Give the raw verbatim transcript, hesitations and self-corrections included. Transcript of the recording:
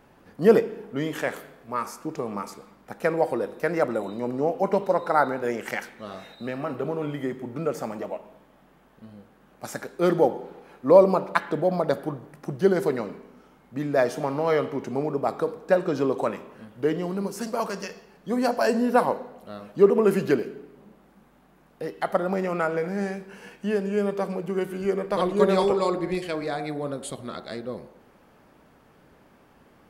ñële lu ñuy xeex masse tout un masse la te kenn waxu leen kenn yablewul ñoom ñoo autoproclamé dañuy xeex mais man dama doon liggéey pour dundal sama njaboot parce que heure boobu loolu ma acte boobu ma def pour pour jëlee fa ñooñu billaay su ma nooyoon tuuti Mamadou Ba tel que je le connais day ñëw ne ma sëñ Babacar Dieng yow yaa bàyyi ñuy taxaw yow dama la fi jëlee et après damay ñëw naan leen yéen yéen a tax ma jóge fii yéen a taxal kon yow loolu bi muy xew yaa ngi woon ak soxna ak ay doom